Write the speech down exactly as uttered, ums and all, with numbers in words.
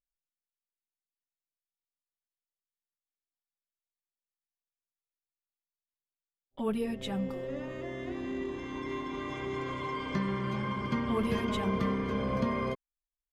Audio Jungle. Audio Jungle.